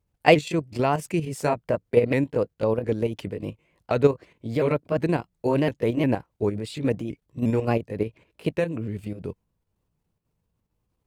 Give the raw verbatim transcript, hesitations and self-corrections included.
ꯑꯩꯁꯨ ꯒ꯭ꯂꯥꯁꯀꯤ ꯍꯤꯁꯥꯕꯇ ꯄꯦꯃꯦꯟꯠꯇꯣ ꯇꯧꯔꯒ ꯂꯩꯈꯤꯕꯅꯤ, ꯑꯗꯣ ꯌꯧꯔꯛꯄꯗꯅ ꯑꯣꯟꯅ-ꯇꯩꯅꯅ ꯑꯣꯏꯕꯁꯤꯃꯗꯤ ꯅꯨꯡꯉꯥꯏꯇꯔꯦ꯫ ꯈꯤꯇꯪ ꯔꯤꯚ꯭ꯌꯨꯗꯣ